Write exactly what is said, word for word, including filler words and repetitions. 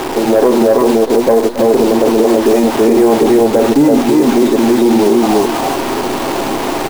Народный, народный, народный, народный, народный, народный, народный, народный, народный, народный, народный,